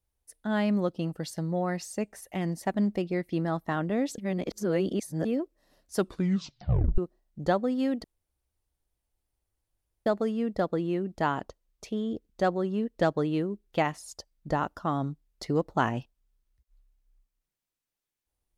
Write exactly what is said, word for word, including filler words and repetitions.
I'm looking for some more six and seven figure female founders here in Italy. So please w w w dot t w w guest dot com to apply.